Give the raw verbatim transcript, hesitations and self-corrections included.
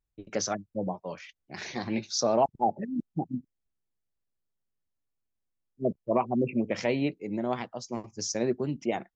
في كاس العالم ألفين وأربعتاشر يعني بصراحه، أنا بصراحه مش متخيل ان انا واحد اصلا في السنه دي كنت يعني